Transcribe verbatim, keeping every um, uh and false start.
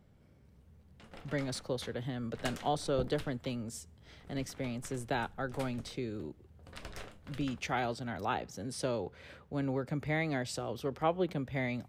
bring us closer to him, but then also different things and experiences that are going to be trials in our lives. And so when we're comparing ourselves, we're probably comparing